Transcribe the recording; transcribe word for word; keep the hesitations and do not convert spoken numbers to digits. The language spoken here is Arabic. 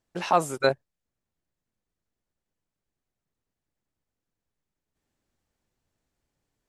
الحظ ده.